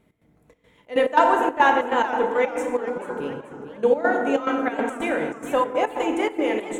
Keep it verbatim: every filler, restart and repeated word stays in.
And if that wasn't bad enough, the brakes weren't working, nor the on-ground steering. So if they did manage